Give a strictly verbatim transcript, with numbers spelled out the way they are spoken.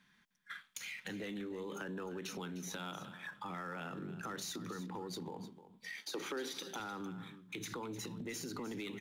And then you will uh, know which ones uh, are um, are superimposable. So first, um, it's going to. This is going to be an